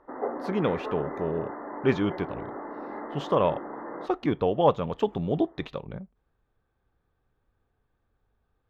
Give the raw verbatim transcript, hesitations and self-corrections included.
次の人をこうレジ打ってたのよ。そしたらさっき言ったおばあちゃんがちょっと戻ってきたのね。